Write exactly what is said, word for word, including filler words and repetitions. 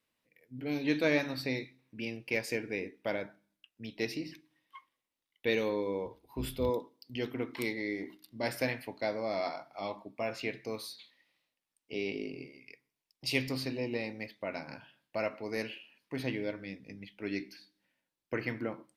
Bueno, yo todavía no sé bien qué hacer de, para mi tesis, pero justo yo creo que va a estar enfocado a, a ocupar ciertos, eh, ciertos L L Ms para, para poder pues ayudarme en, en mis proyectos. Por ejemplo,